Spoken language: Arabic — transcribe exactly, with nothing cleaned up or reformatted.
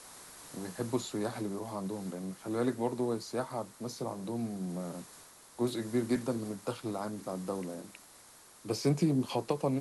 وبيحبوا السياح اللي بيروحوا عندهم، لأن خلي بالك برضه السياحة بتمثل عندهم آه، جزء كبير جدا من الدخل العام بتاع الدولة يعني. بس انتي مخططة ان